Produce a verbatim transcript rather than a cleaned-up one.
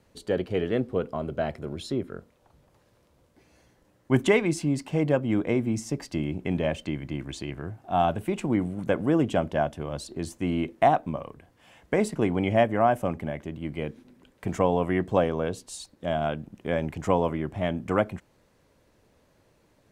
It's dedicated input on the back of the receiver. With J V C's K W A V sixty in-dash D V D receiver, uh, the feature we, that really jumped out to us is the app mode. Basically, when you have your iPhone connected, you get control over your playlists uh, and control over your pan direct control